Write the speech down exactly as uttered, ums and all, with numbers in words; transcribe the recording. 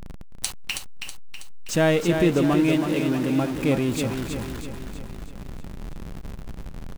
Chaye ipidho mang'eny e gwenge mag Kericho.